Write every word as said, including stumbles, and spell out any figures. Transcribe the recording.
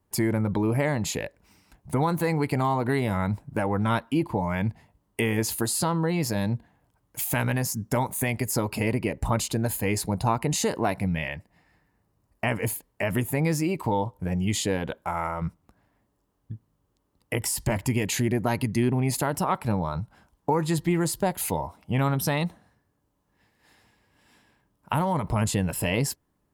dude in the blue hair and shit. The one thing we can all agree on that we're not equal in is, for some reason, feminists don't think it's okay to get punched in the face when talking shit like a man. If everything is equal, then you should um, expect to get treated like a dude when you start talking to one. Or just be respectful. You know what I'm saying? I don't want to punch you in the face.